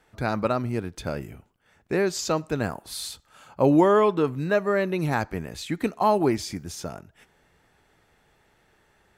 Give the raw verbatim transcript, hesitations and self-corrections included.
time, but I'm here to tell you, there's something else. A world of never-ending happiness. You can always see the sun.